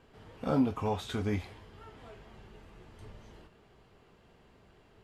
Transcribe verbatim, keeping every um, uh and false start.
and across to the